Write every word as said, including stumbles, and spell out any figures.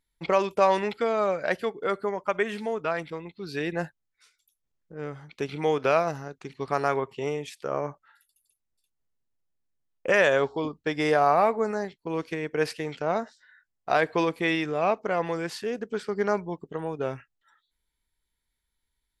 Pra lutar eu nunca. É que eu, é que eu acabei de moldar, então eu nunca usei, né? Eu- Tem que moldar, tem que colocar na água quente e tal. É, eu colo- peguei a água, né? Coloquei pra esquentar. Aí coloquei lá pra amolecer e depois coloquei na boca pra moldar.